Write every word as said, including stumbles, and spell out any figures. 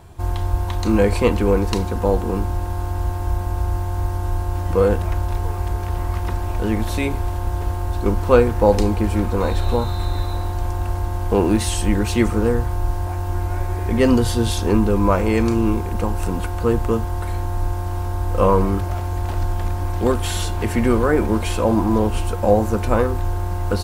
No, I can't do anything to Baldwin. But as you can see, it's a good play. Baldwin gives you the nice block. Well, at least your receiver there. Again, this is in the Miami Dolphins playbook. Um, works if you do it right. Works almost all the time.